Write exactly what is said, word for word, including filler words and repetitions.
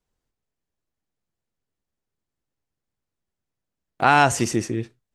Ah, sí, sí, sí.